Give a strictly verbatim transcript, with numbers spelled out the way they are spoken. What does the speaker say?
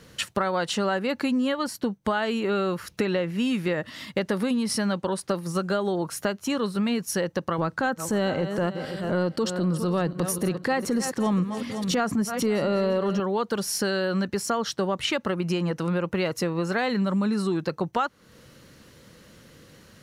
в права человека и не выступай в Тель-Авиве. Это вынесено просто в заголовок статьи. Разумеется, это провокация, это то, что называют подстрекательством. В частности, Роджер Уотерс написал, что вообще проведение этого мероприятия в Израиле нормализует оккупацию.